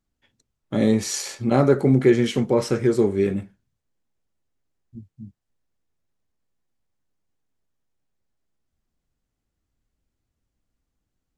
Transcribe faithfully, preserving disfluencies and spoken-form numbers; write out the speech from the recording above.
Mas nada como que a gente não possa resolver, né?